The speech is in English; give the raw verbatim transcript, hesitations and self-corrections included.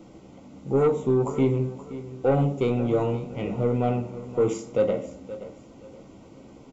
Goh Soo Khim, Ong Keng Yong, and Herman Hostetter.